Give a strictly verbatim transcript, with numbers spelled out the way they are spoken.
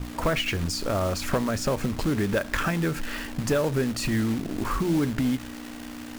questions uh, from myself included that kind of delve into who would be